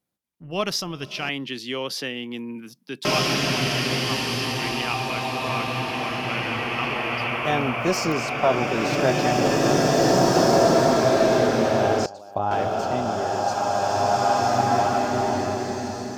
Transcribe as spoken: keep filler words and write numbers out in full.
What are some of the changes you're seeing in the, the type of content during the Outpost blog and other? And this is probably stretching the last five, ten years.